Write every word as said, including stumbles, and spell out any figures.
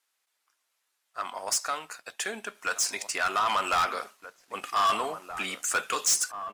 Am Ausgang ertönte plötzlich die Alarmanlage, und Arno blieb verdutzt